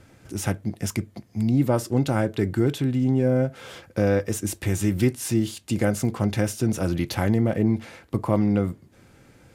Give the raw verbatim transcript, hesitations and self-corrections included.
Es, hat, es gibt nie was unterhalb der Gürtellinie. Äh, es ist per se witzig. Die ganzen Contestants, also die TeilnehmerInnen, bekommen eine